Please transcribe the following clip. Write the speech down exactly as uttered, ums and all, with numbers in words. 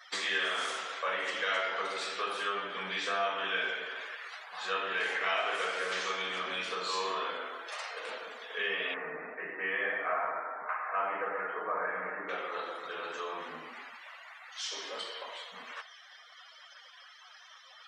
Si è parificata questa situazione di un disabile, disabile grave perché ha bisogno di un amministratore e, e che ha, abita presso Palermo per le ragioni sul trasporto.